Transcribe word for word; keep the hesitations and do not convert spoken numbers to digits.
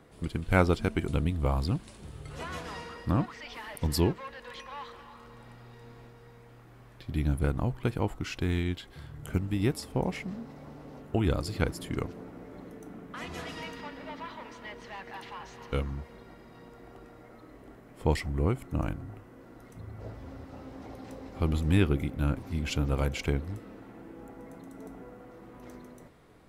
Mit dem Perserteppich und der Ming-Vase. Na? Und so. Die Dinger werden auch gleich aufgestellt. Können wir jetzt forschen? Oh ja, Sicherheitstür. Ähm. Forschung läuft? Nein. Wir müssen mehrere Gegner Gegenstände da reinstellen.